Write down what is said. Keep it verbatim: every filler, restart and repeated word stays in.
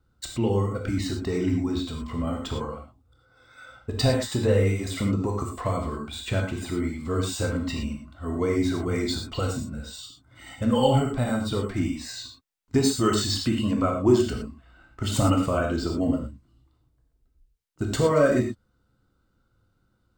Explore a piece of daily wisdom from our Torah. The text today is from the book of Proverbs, chapter three, verse seventeen. Her ways are ways of pleasantness, and all her paths are peace. This verse is speaking about wisdom, personified as a woman. The Torah is